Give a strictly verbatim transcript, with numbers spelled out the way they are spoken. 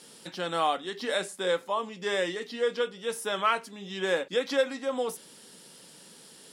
کنار، یکی استعفا میده، یکی یه جا دیگه سمت میگیره، یکی لیگ مس